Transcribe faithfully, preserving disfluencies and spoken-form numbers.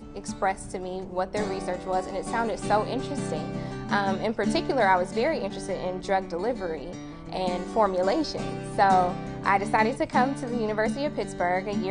expressed to me what their research was, and it sounded so interesting. Um, in particular, I was very interested in drug delivery and formulation. So I decided to come to the University of Pittsburgh a year